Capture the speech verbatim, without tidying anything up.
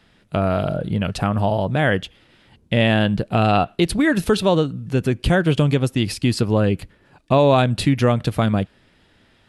uh, you know, town hall marriage. And uh, it's weird, first of all, that the, the characters don't give us the excuse of like, oh, I'm too drunk to find my...